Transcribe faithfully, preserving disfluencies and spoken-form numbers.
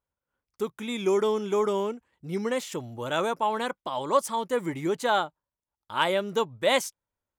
तकली लडोवन लडोवन निमणे शंबराव्या पांवड्यार पावलोंच हांव त्या व्हिडियोच्या. I M the best!